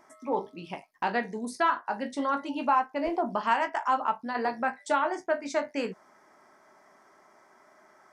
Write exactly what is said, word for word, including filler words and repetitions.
स्रोत भी है। अगर दूसरा अगर चुनौती की बात करें तो भारत अब अपना लगभग चालीस प्रतिशत तेल